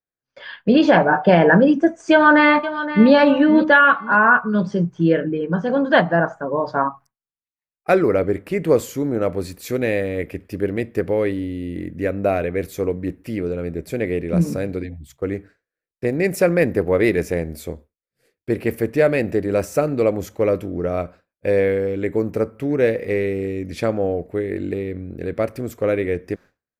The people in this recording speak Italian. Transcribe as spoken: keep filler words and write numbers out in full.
Mi diceva che la meditazione mi aiuta a non sentirli, ma secondo te è vera sta cosa? Allora, perché tu assumi una posizione che ti permette poi di andare verso l'obiettivo della meditazione, che è il Mm. rilassamento dei muscoli, tendenzialmente può avere senso, perché effettivamente rilassando la muscolatura, eh, le contratture e diciamo quelle, le parti muscolari che ti